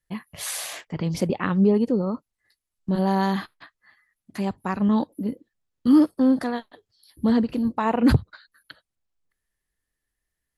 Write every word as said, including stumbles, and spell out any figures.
ya. Gak ada yang bisa diambil gitu loh. Malah kayak parno gitu. Uh, uh, kalau malah bikin parno.